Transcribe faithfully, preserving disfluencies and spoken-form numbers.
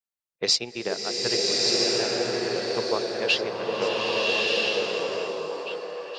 Ezin dira atzerriko hizketan topoak nahasietan lortu.